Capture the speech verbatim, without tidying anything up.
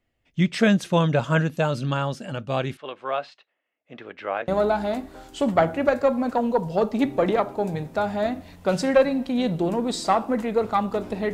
You transformed one hundred thousand miles and a body full of rust into a drive. वाला है. So battery backup मैं कहूँगा बहुत ही बढ़िया आपको मिलता है, कंसीडरिंग कि ये दोनों भी साथ में ट्रिगर काम करते हैं.